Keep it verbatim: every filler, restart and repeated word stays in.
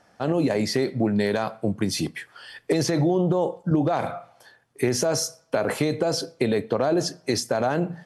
y ahí se vulnera un principio. En segundo lugar, esas tarjetas electorales estarán